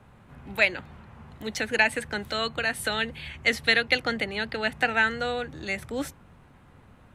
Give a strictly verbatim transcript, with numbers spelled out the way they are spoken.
Bueno, muchas gracias con todo corazón. Espero que el contenido que voy a estar dando les guste.